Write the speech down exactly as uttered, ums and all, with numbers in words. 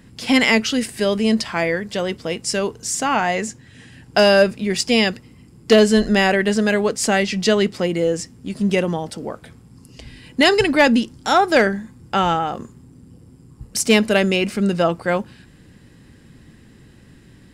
can actually fill the entire jelly plate. So size of your stamp doesn't matter. Doesn't matter what size your jelly plate is. You can get them all to work. Now I'm going to grab the other um, stamp that I made from the Velcro.